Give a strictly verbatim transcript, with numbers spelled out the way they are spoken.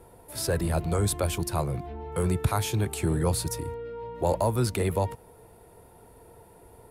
said he had no special talent, only passionate curiosity, while others gave up